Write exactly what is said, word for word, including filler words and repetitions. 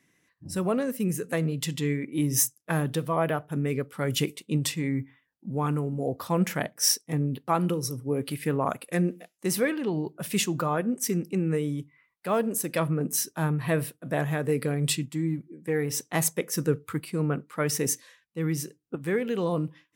So one of the things that they need to do is uh, divide up a mega project into one or more contracts and bundles of work, if you like. And there's very little official guidance in, in the guidance that governments um, have about how they're going to do various aspects of the procurement process. There is very little on